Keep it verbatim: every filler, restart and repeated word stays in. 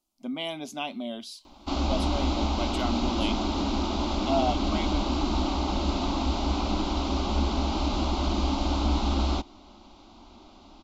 The Man in His Nightmares, Wes Craven, by John Mulaney. Uh, Craven.